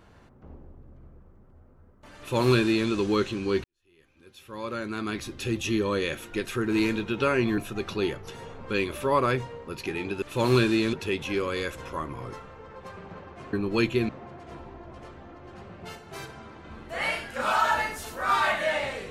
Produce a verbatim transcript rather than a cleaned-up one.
Finally, the end of the working week is here. It's Friday and that makes it T G I F. Get through to the end of today and you're in for the clear. Being a Friday, let's get into the finally the end of T G I F promo. In the weekend. Thank God it's Friday!